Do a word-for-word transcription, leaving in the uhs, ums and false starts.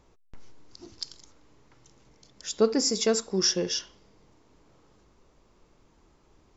что ты сейчас кушаешь